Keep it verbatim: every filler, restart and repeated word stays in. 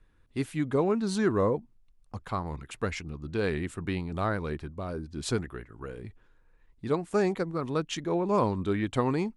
If you go into zero, a common expression of the day for being annihilated by the disintegrator ray, you don't think I'm going to let you go alone, do you, Tony?